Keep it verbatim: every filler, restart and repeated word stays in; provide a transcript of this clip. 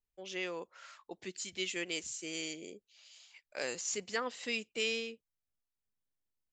manger au, au petit déjeuner. C'est euh, c'est bien feuilleté,